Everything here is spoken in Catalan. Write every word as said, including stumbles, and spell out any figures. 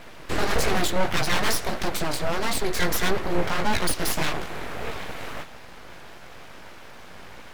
Poden ser desbloquejades per tots els modes mitjançant un codi especial.